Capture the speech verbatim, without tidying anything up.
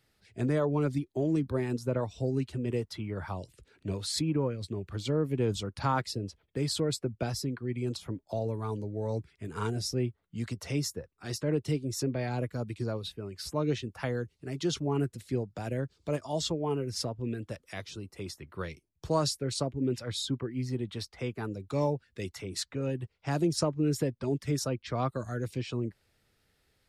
And they are one of the only brands that are wholly committed to your health. No seed oils, no preservatives or toxins. They source the best ingredients from all around the world. And honestly, you could taste it. I started taking Symbiotica because I was feeling sluggish and tired, and I just wanted to feel better. But I also wanted a supplement that actually tasted great. Plus, their supplements are super easy to just take on the go. They taste good. Having supplements that don't taste like chalk or artificial ingredients